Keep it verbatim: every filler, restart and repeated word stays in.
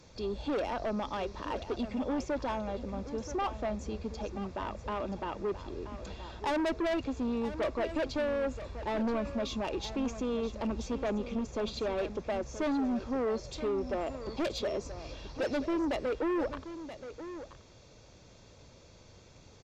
here on my iPad, but you can also download them onto your smartphone so you can take them about out and about with you. And they're great because you've got great pictures and more information about each species, and obviously then you can associate the birds' sings and calls to the, the pictures. But the thing that they all